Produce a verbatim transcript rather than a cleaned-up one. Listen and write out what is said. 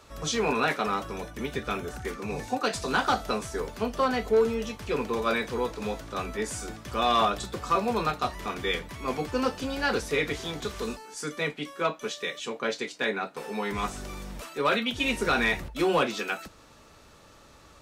欲しいものないかなと思って見てたんですけれども、今回ちょっとなかったんですよ。本当はね、購入実況の動画ね、撮ろうと思ったんですが、ちょっと買うものなかったんで、まあ僕の気になるセール品ちょっと数点ピックアップして紹介していきたいなと思います。で、割引率がね、よんわりじゃなくて、